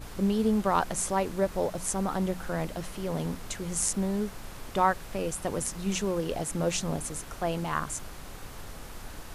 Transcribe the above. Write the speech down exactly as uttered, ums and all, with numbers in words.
The meeting brought a slight ripple of some undercurrent of feeling to his smooth, dark face that was usually as motionless as a clay mask.